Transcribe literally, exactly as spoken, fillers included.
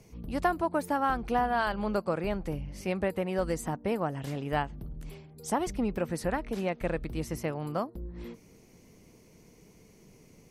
Yo tampoco estaba anclada al mundo corriente, siempre he tenido desapego a la realidad. ¿Sabes que mi profesora quería que repitiese segundo?